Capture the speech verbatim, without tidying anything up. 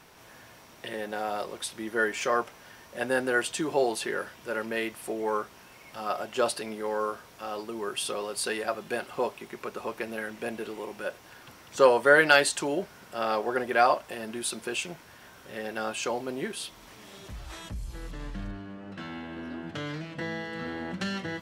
and uh, looks to be very sharp. And then there's two holes here that are made for uh, adjusting your uh, lures. So let's say you have a bent hook, you could put the hook in there and bend it a little bit. So a very nice tool. Uh, we're going to get out and do some fishing and uh, show them in use.